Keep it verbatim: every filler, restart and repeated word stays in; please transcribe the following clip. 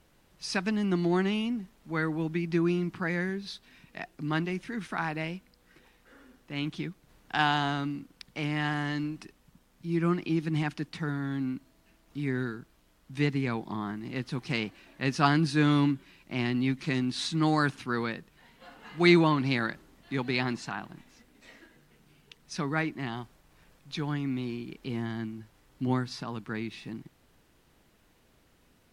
seven in the morning, where we'll be doing prayers Monday through Friday. Thank you. Um, and you don't even have to turn your video on. It's okay. It's on Zoom, and you can snore through it. We won't hear it. You'll be on silence. So right now, join me in more celebration.